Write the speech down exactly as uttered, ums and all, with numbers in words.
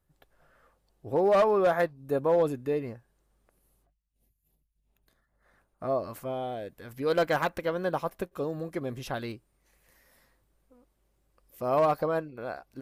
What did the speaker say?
وهو اول واحد بوظ الدنيا. اه ف بيقول لك حتى كمان اللي حاطط القانون ممكن ما يمشيش عليه. فهو كمان